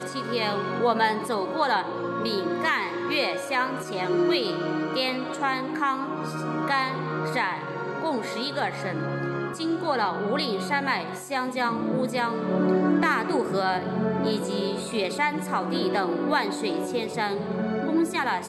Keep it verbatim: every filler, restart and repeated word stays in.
七天，我们走过了闽赣粤湘黔桂滇川康甘陕共十一个省，经过了五岭山脉、湘江、乌江、大渡河以及雪山草地等万水千山，攻下了